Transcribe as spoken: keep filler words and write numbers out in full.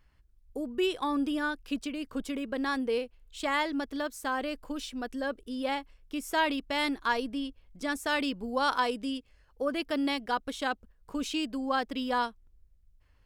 उब्बी औंदियां खिचड़ी खुचड़ी बनांदे शैल मतलब सारे खुश मतलब इ'यै कि साढ़ी भैन आई दी जां साढ़ी बुआ आई दी ओह्दे कन्नै गप्प शप्प खुशी दूआ त्रीया